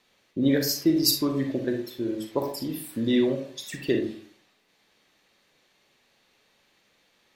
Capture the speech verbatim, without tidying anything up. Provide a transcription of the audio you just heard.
L'université dispose du complexe sportif Léon Stucani.